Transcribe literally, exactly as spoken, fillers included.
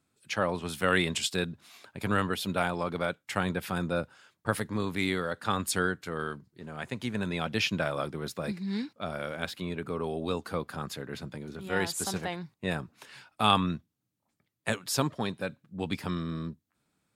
Charles was very interested. I can remember some dialogue about trying to find the perfect movie or a concert, or, you know, I think even in the audition dialogue, there was like mm-hmm. uh, asking you to go to a Wilco concert or something. It was a yeah, very specific. Something. Yeah. Um, at some point that will become